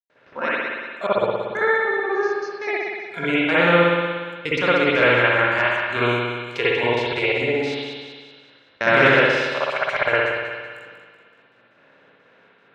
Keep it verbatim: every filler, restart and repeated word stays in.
Like, oh, I mean, I know it took me about an hour and a half to go get most of the paintings. I realized